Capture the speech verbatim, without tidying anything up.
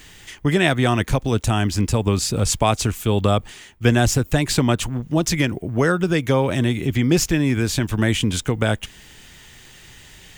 We're going to have you on a couple of times until those uh, spots are filled up. Vanessa, thanks so much. Once again, where do they go? And if you missed any of this information, just go back to